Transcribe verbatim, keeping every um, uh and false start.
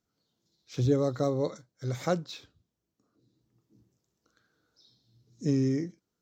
se lleva a cabo el Hajj y